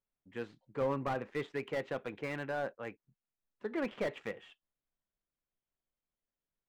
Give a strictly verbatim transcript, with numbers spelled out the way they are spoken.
just going by the fish they catch up in Canada, like, they're going to catch fish.